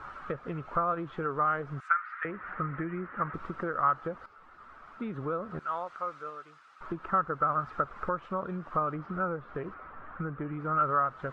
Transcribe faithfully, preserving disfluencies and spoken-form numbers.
If inequality should arise in some states from duties on particular objects, these will, in all probability, be counterbalanced by proportional inequalities in other states from the duties on other objects.